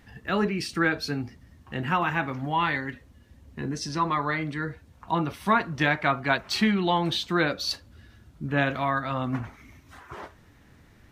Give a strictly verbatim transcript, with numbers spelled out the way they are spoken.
L E D strips and, and how I have them wired. And this is on my Ranger. On the front deck, I've got two long strips that are um,